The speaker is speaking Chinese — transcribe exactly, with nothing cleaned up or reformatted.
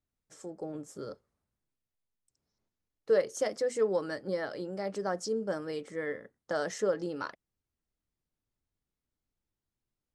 付工资。对，现就是我们你也应该知道金本位制的设立嘛。